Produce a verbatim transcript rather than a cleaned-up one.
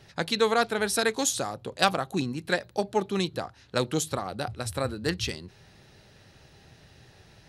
a chi dovrà attraversare Cossato e avrà quindi tre opportunità: l'autostrada, la strada del centro